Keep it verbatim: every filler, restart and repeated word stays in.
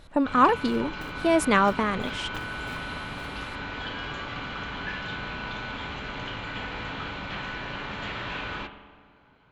From our view, he has now vanished.